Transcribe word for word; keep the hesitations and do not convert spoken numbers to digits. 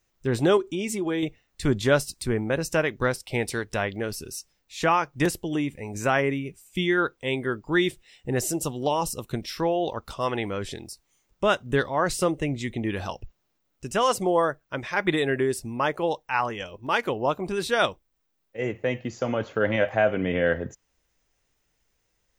There's no easy way to adjust to a metastatic breast cancer diagnosis. Shock, disbelief, anxiety, fear, anger, grief, and a sense of loss of control are common emotions. But there are some things you can do to help. To tell us more, I'm happy to introduce Michael Alio. Michael, welcome to the show. Hey, thank you so much for ha- having me here. It's